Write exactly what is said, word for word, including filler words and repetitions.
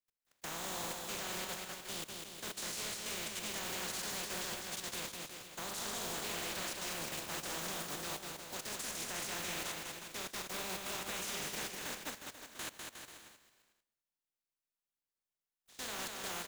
然后去到那个场地，就直接去去到那个室内歌的教室练。然后之后我练了一段时间，我没发觉那么多肉，我就自己在家练，就就不用不用费钱。是啊是啊，